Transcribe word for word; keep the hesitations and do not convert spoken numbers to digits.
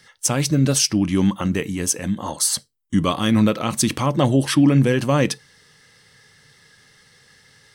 zeichnen das Studium an der I S M aus. Über hundertachtzig Partnerhochschulen weltweit